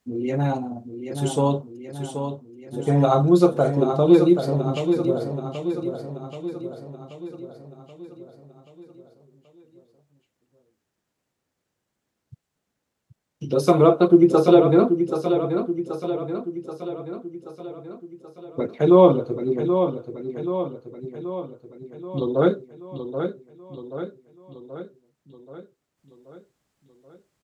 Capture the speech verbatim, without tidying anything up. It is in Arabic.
مليانه مليانه صوصات صوصات. لكن العجوزه بتاعت ايطاليا دي بصراحه مش انت اصلا جربت تاكل بيتزا ايطاليا قبل كده؟ بيتزا ايطاليا قبل كده؟ بيتزا ايطاليا قبل كده؟ بيتزا ايطاليا قبل كده؟ بيتزا ايطاليا قبل كده؟ بيتزا ايطاليا قبل كده؟ حلوه ولا تبقى حلوه ولا تبقى حلوه ولا تبقى حلوه ولا تبقى حلوه؟ والله والله والله والله والله والله والله